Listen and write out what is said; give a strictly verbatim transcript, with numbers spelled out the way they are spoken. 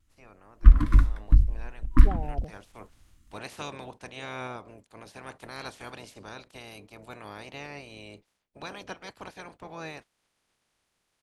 Sí o no, tenemos un idioma muy similar en cuanto al norte y Claro. al sur. Por eso me gustaría mm, conocer más que nada la ciudad principal, que, que es Buenos Aires, y bueno, y tal vez conocer un poco de